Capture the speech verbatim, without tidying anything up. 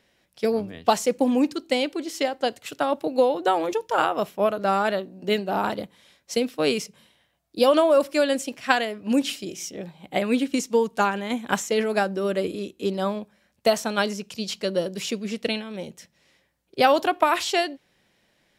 Que eu Realmente. passei por muito tempo de ser atleta que chutava pro gol da onde eu tava, fora da área, dentro da área. Sempre foi isso. E eu, não, eu fiquei olhando assim, cara, é muito difícil. É muito difícil voltar, né, a ser jogadora e, e não ter essa análise crítica da, dos tipos de treinamento. E a outra parte é